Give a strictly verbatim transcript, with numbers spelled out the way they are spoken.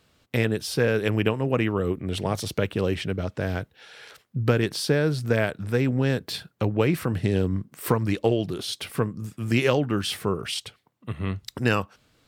And it said, and we don't know what he wrote, and there's lots of speculation about that, but it says that they went away from him from the oldest, from the elders first. Mm-hmm. Now,